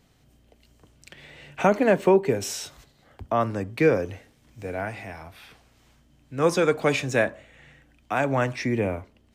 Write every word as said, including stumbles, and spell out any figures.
How can I focus on the good that I have? And those are the questions that I want you to